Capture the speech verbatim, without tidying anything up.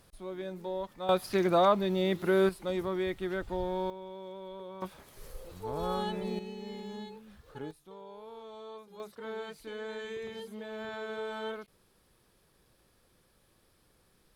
Благословен Бог навсегда, ныне и пресно, и во веки веков. Аминь. Христос воскресе из мертвых.